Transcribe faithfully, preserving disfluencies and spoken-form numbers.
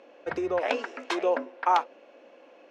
Metido, metido, ah.